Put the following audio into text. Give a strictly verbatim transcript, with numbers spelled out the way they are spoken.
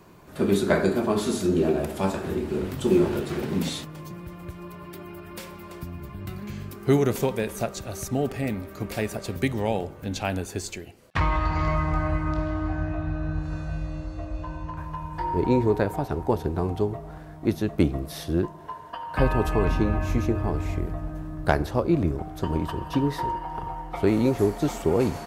特别是改革开放四十年来发展的一个重要的这个历史。Who would have thought that such a small pen could play such a big role in China's history? 英雄在发展过程当中，一直秉持开拓创新、虚心好学、赶超一流这么一种精神啊，所以英雄之所以